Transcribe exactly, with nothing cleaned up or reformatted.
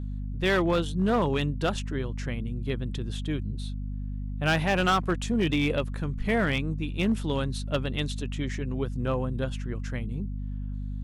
There was no industrial training given to the students, and I had an opportunity of comparing the influence of an institution with no industrial training